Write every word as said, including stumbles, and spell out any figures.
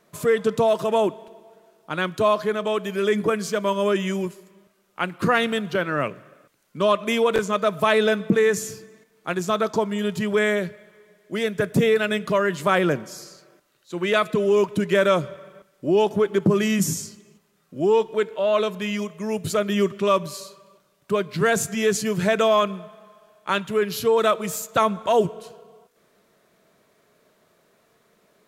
afraid to talk about. And I'm talking about the delinquency among our youth and crime in general. North Leeward is not a violent place, and it's not a community where we entertain and encourage violence. So we have to work together, work with the police, work with all of the youth groups and the youth clubs to address the issue head on and to ensure that we stamp out